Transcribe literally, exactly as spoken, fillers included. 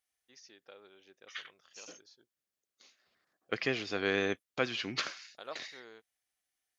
Si t'as G T A San Andreas dessus. Ok, je savais pas du tout. Alors que